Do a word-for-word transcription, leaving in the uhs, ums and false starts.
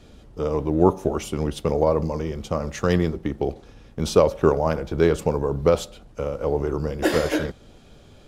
uh, the workforce, and we spent a lot of money and time training the people in South Carolina. Today it's one of our best uh, elevator manufacturing.